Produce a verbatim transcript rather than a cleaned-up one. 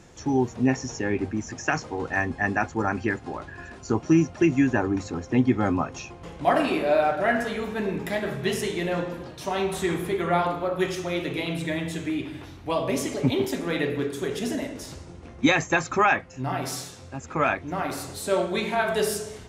tools necessary to be successful, and, and that's what I'm here for. So please, please use that resource. Thank you very much. Marty, uh, apparently you've been kind of busy, you know, trying to figure out what which way the game's going to be, well, basically integrated with Twitch, isn't it? Yes, that's correct. Nice. That's correct. Nice. So we have this